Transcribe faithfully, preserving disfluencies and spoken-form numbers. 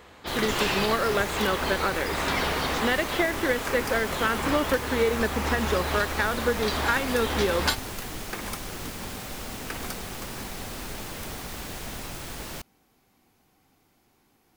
produces more or less milk than others. Genetic characteristics are responsible for creating the potential for a cow to produce high milk yields.